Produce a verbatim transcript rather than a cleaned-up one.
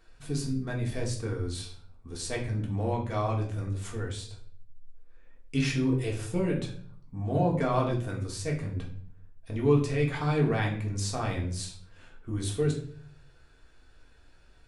Magnificent manifestos, the second more guarded than the first. Issue a third more guarded than the second, and you will take high rank in science, who is first